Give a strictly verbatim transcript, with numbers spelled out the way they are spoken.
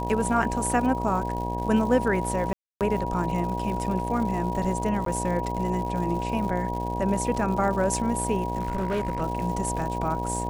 It was not until seven o'clock, when the liveried servant who waited upon him came to inform him that his dinner was served in an adjoining chamber, that Mister Dunbar rose from his seat and put away the book in the dispatch box.